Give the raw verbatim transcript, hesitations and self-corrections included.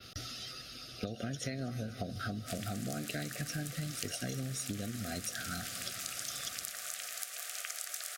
老闆請我去紅磡紅磡灣街間餐廳食西多士飲奶茶